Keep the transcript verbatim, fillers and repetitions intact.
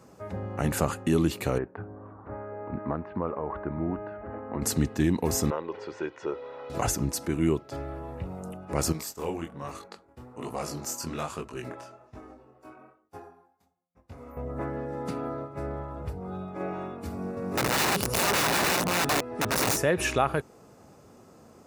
einfach Ehrlichkeit und manchmal auch der Mut, uns mit dem auseinanderzusetzen, was uns berührt, was uns traurig macht oder was uns zum Lachen bringt. Über sich selbst lachen